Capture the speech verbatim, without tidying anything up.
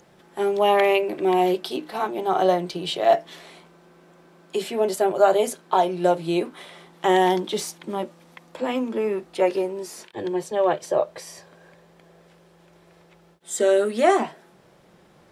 I'm wearing my Keep Calm You're Not Alone t-shirt. If you understand what that is, I love you. And just my plain blue jeggings and my Snow White socks. So yeah.